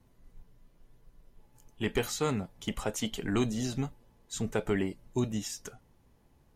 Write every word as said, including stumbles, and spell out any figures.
Les personnes qui pratiquent l'audisme sont appelées audistes.